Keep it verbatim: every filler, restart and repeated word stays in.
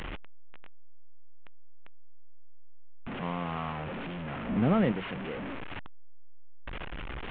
ああ、惜しいな。ななねんでしたっけ？